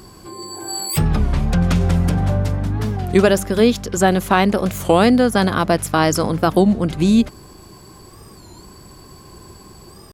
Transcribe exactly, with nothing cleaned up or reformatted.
Über das Gericht, seine Feinde und Freunde, seine Arbeitsweise und warum und wie